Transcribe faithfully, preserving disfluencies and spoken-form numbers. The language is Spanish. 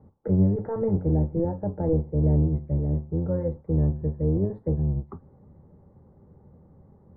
Periódicamente la ciudad aparece en la lista de los cinco destinos preferidos de Galicia.